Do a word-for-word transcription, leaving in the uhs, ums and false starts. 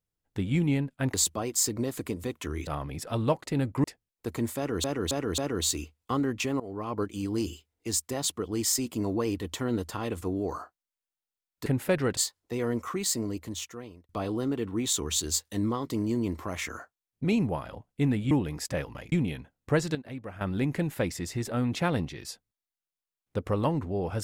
The Union and, despite significant victories, armies are locked in a group. The Confederacy, under General Robert E. Lee, is desperately seeking a way to turn the tide of the war. The Confederates, they are increasingly constrained by limited resources and mounting Union pressure. Meanwhile, in the ruling stalemate Union, President Abraham Lincoln faces his own challenges. The prolonged war has